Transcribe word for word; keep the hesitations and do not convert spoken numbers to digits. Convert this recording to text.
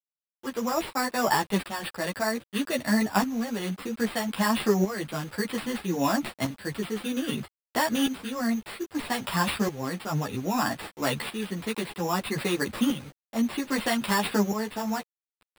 With the Wells Fargo Active Cash Credit Card, you can earn unlimited two percent cash rewards on purchases you want and purchases you need. That means you earn two percent cash rewards on what you want, like season tickets to watch your favorite team, and two percent cash rewards on what